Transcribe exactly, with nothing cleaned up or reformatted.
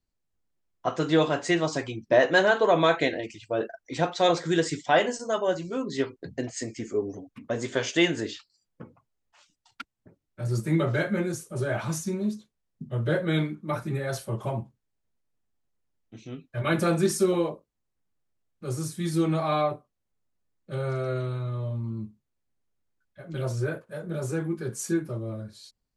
Hat er dir auch erzählt, was er gegen Batman hat oder mag er ihn eigentlich? Weil ich habe zwar das Gefühl, dass sie Feinde sind, aber sie mögen sich auch instinktiv irgendwo, weil sie verstehen sich. Also das Ding bei Batman ist, also er hasst ihn nicht, weil Batman macht ihn ja erst vollkommen. Mhm. Er meinte an sich so, das ist wie so eine Art, ähm, er hat mir das sehr, er hat mir das sehr gut erzählt, aber ich